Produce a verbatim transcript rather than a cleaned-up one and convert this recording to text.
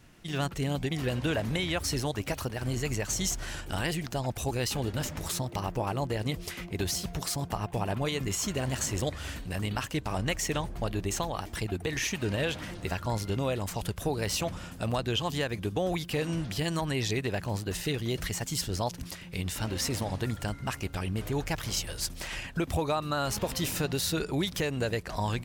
deux mille vingt et un deux mille vingt-deux, la meilleure saison des quatre derniers exercices. Un résultat en progression de neuf pour cent par rapport à l'an dernier et de six pour cent par rapport à la moyenne des six dernières saisons. Une année marquée par un excellent mois de décembre après de belles chutes de neige, des vacances de Noël en forte progression, un mois de janvier avec de bons week-ends bien enneigés, des vacances de février très satisfaisantes et une fin de saison en demi-teinte marquée par une météo capricieuse. Le programme sportif de ce week-end avec en rugby